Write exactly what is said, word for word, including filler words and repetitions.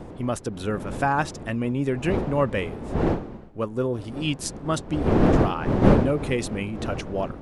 He must observe a fast and may neither drink nor bathe. What little he eats must be eaten dry, and in no case may he touch water.